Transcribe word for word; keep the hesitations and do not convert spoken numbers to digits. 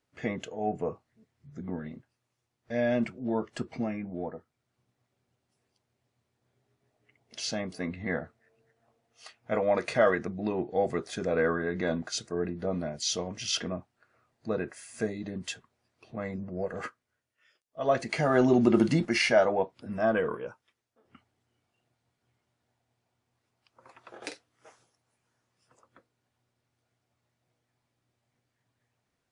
paint over the green and work to plain water. Same thing here. I don't want to carry the blue over to that area again because I've already done that, so I'm just going to let it fade into plain water. I like to carry a little bit of a deeper shadow up in that area.